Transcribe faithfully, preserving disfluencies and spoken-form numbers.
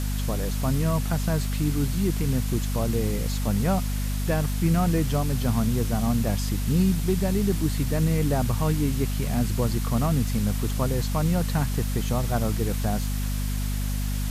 فوتبال اسپانیا پس از پیروزی تیم فوتبال اسپانیا در فینال جام جهانی زنان در سیدنی به دلیل بوسیدن لب‌های یکی از بازیکنان تیم فوتبال اسپانیا تحت فشار قرار گرفته است